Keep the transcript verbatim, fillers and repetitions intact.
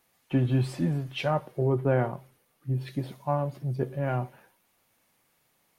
Did you see the chap over there, with his arms in the air?